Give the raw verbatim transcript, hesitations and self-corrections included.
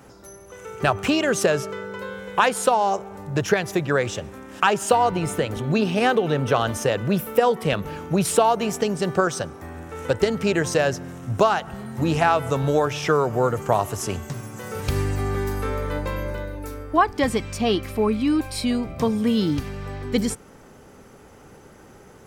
Now, Peter says, I saw the transfiguration. I saw these things. We handled him, John said. We felt him. We saw these things in person. But then Peter says, but we have the more sure word of prophecy. What does it take for you to believe? The dis-